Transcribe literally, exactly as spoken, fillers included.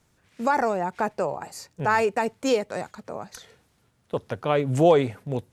varoja katoaisi mm. tai, tai tietoja katoaisi? Totta kai voi, mutta